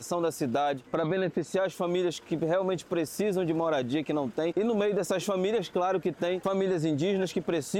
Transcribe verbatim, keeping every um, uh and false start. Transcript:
da cidade, para beneficiar as famílias que realmente precisam de moradia, que não tem. E no meio dessas famílias, claro que tem famílias indígenas que precisam